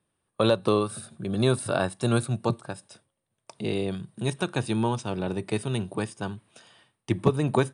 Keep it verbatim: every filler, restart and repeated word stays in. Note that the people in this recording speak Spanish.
Hola a todos, bienvenidos a Este No Es un Podcast. Eh, en esta ocasión vamos a hablar de qué es una encuesta, tipos de encuestas